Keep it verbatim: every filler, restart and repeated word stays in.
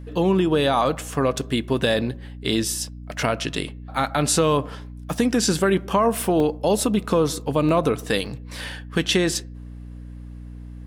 The only way out for a lot of people then is a tragedy. And so I think this is very powerful also because of another thing, which is